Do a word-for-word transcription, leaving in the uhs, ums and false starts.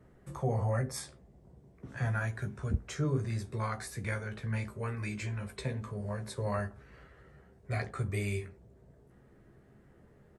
cohorts, and I could put two of these blocks together to make one legion of ten cohorts, or that could be